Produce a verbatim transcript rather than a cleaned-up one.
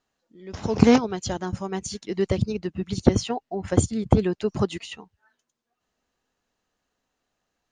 Le progrès en matière d'informatique et de techniques de publication ont facilité l'auto-production.